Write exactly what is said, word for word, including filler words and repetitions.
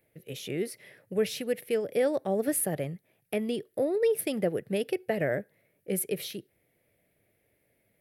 issues where she would feel ill all of a sudden, and the only thing that would make it better is if she